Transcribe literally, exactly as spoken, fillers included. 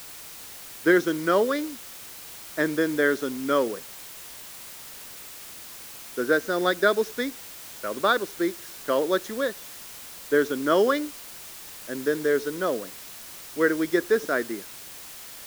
There's a knowing, and then there's a knowing. Does that sound like doublespeak? That's how the Bible speaks. Call it what you wish. There's a knowing, and then there's a knowing. Where do we get this idea?